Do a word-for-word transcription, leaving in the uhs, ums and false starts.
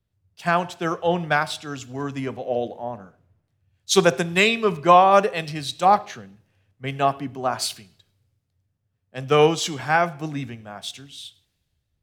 count their own masters worthy of all honor, so that the name of God and his doctrine may not be blasphemed. And those who have believing masters